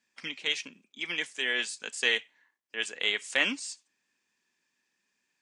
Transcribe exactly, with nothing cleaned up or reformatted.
communication, even if there's, let's say, there's a fence,